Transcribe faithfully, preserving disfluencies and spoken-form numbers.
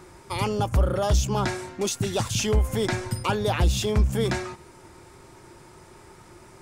عنا في الرشمة مشتيح شوفي عاللي عايشين فيه.